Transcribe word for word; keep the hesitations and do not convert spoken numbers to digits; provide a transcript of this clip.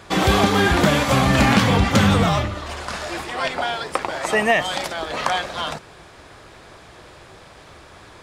Seen this?